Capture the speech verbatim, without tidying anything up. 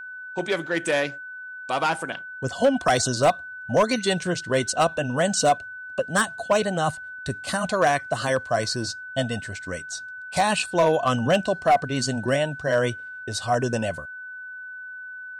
Hope you have a great day. Bye-bye for now. With home prices up, mortgage interest rates up, and rents up, but not quite enough to counteract the higher prices and interest rates. Cash flow on rental properties in Grand Prairie is harder than ever.